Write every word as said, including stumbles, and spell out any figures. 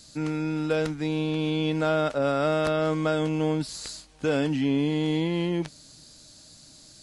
الذين آمنوا استجيبوا